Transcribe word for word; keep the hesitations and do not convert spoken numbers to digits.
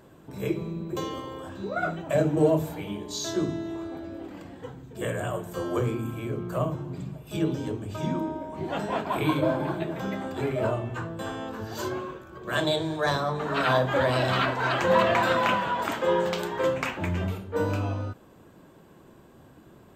King Bill and Morpheus Sue. Get out the way, here come Helium Hugh. Here they are, running round my brain.